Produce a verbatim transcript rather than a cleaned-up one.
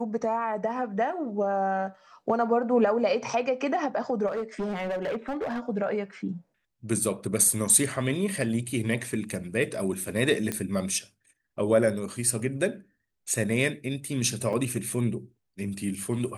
بتاع دهب ده و... وانا برضو لو لقيت حاجة كده هبقى اخد رأيك فيها، يعني لو لقيت فندق هاخد رأيك فيه. بالظبط. بس نصيحة مني، خليكي هناك في الكامبات او الفنادق اللي في الممشى. اولا رخيصة جدا، ثانيا انت مش هتقعدي في الفندق، انت الفندق